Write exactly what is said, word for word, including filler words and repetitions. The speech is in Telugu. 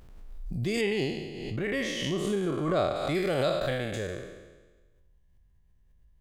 దీనిని బ్రిటిష్ ముస్లింలు కూడా తీవ్రంగా ఖండించారు.